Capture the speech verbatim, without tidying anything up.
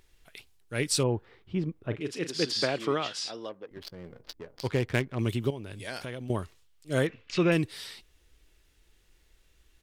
Right. So he's like, it's, it's, it's bad huge. for us. I love that you're saying this. Yeah. Okay. Can I, I'm going to keep going then. Yeah. I got more. All right. So then